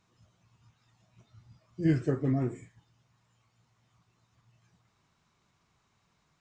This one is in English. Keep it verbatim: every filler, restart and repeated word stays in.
You've got the money.